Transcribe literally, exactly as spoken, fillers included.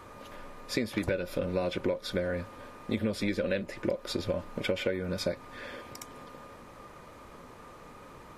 Seems to be better for larger blocks of area. You can also use it on empty blocks as well, which I'll show you in a sec.